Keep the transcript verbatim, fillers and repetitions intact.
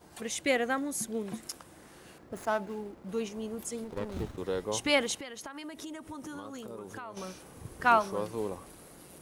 Para espera, dá-me um segundo. Passado dois minutos ainda comigo. Espera, espera, está mesmo aqui na ponta da língua. Calma, calma.